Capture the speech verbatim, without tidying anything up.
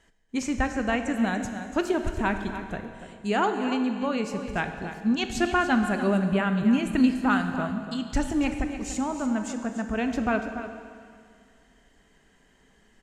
Jeśli tak, to dajcie znać. Chodzi o ptaki tutaj. Ja ogólnie nie boję się ptaków. Nie przepadam za gołębiami, nie jestem ich fanką. I czasem jak tak usiądą na przykład na poręczy balkonu,